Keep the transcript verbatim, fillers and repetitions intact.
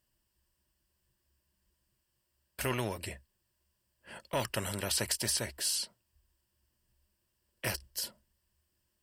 Prolog artonhundrasextiosex ett.